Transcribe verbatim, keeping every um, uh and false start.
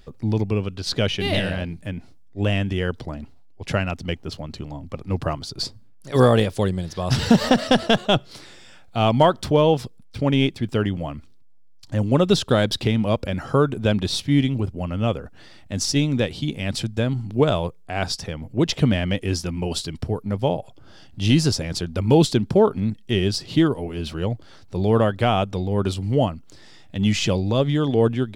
a little bit of a discussion yeah. here and, and land the airplane. We'll try not to make this one too long, but no promises. We're already at forty minutes, boss. uh, Mark twelve, twenty-eight through thirty-one. And one of the scribes came up and heard them disputing with one another. And seeing that he answered them well, asked him, which commandment is the most important of all? Jesus answered, the most important is, Hear, O Israel, the Lord our God, the Lord is one. And you shall love your Lord your